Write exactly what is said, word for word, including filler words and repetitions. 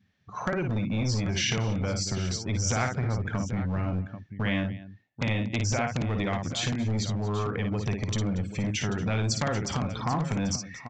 incredibly easy to show investors exactly how the company run, ran and exactly where the opportunities were and what they could do in the future. That inspired a ton of confidence,